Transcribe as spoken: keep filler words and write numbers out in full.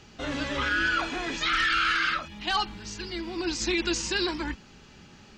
Help the sinning woman see the sin of her